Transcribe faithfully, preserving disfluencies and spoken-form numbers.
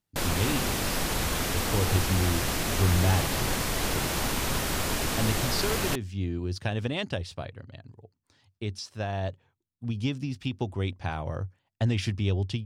before his move dramatically. And the conservative view is kind of an anti-Spider-Man rule. It's that we give these people great power, and they should be able to